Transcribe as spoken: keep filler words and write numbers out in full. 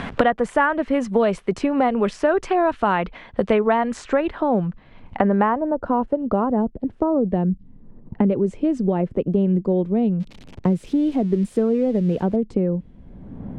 But at the sound of his voice, the two men were so terrified that they ran straight home, and the man in the coffin got up and followed them. And it was his wife that gained the gold ring, as he had been sillier than the other two.